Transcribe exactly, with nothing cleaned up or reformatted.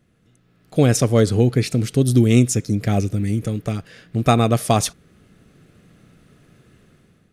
Com essa voz rouca, estamos todos doentes aqui em casa também, então tá, não tá nada fácil.